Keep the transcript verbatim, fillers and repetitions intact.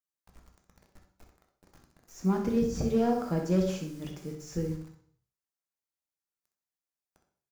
смотреть сериал ходячие мертвецы.